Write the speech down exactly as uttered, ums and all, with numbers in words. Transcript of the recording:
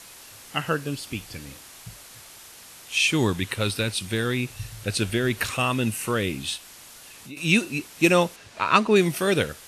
I heard them speak to me. Sure, because that's very that's a very common phrase. You you know, I'll go even further.